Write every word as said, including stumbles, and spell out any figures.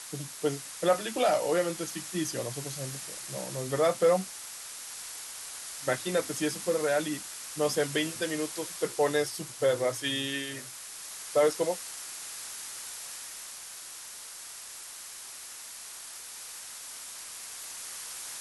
pues, pues la película obviamente es ficticio, nosotros sabemos que no, no es verdad, pero imagínate si eso fuera real y no sé, en veinte minutos te pones súper así, ¿sabes cómo?